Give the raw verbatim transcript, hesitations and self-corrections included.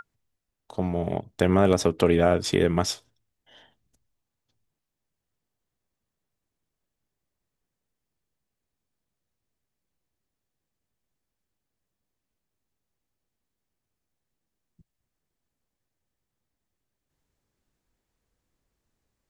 como tema de las autoridades y demás.